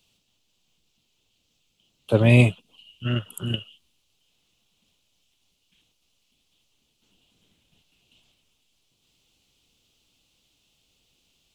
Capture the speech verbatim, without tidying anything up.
تمام. إمم، إمم.